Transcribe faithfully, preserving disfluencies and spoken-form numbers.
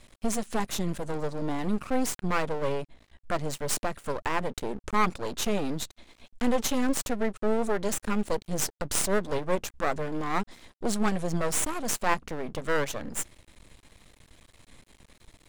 His affection for the little man increased mightily, but his respectful attitude promptly changed, and a chance to reprove or discomfit his absurdly rich brother-in-law was one of his most satisfactory diversions.